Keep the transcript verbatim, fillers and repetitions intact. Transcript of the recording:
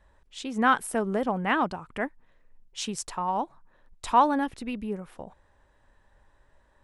She's not so little now, Doctor. She's tall, tall enough to be beautiful.